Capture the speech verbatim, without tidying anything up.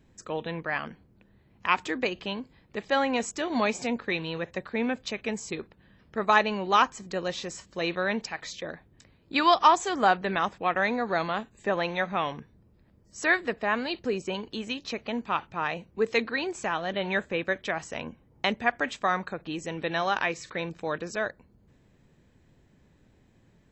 It's golden brown. After baking, the filling is still moist and creamy with the cream of chicken soup, providing lots of delicious flavor and texture. You will also love the mouth-watering aroma filling your home. Serve the family-pleasing easy chicken pot pie with a green salad and your favorite dressing, and Pepperidge Farm cookies and vanilla ice cream for dessert.